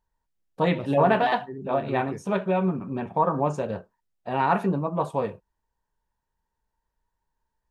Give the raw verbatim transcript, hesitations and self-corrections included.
طيب بس لو انا هو بقى هيبقى لو يعني مبلغ. سيبك بقى من من حوار الموزع ده، انا عارف ان المبلغ صغير.